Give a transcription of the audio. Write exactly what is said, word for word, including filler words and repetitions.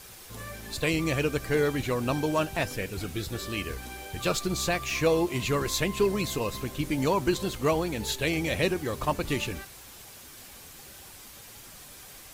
Staying ahead of the curve is your number one asset as a business leader. The Justin Sachs Show is your essential resource for keeping your business growing and staying ahead of your competition.